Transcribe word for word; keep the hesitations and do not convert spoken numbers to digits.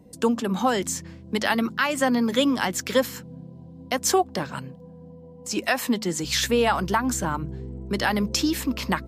dunklem Holz, mit einem eisernen Ring als Griff. Er zog daran. Sie öffnete sich schwer und langsam, mit einem tiefen Knacken.